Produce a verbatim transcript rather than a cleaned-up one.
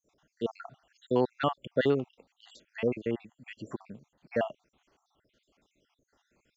Yeah. So now the biology is very very beautiful. Yeah.